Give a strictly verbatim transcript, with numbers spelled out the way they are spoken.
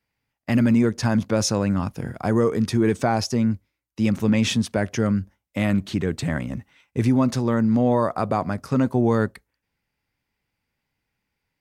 and I'm a New York Times bestselling author. I wrote Intuitive Fasting, The Inflammation Spectrum, and Ketotarian. If you want to learn more about my clinical work,